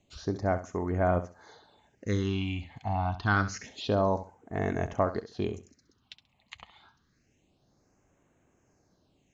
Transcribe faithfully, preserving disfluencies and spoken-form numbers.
syntax where we have a uh, task shell and a target foo.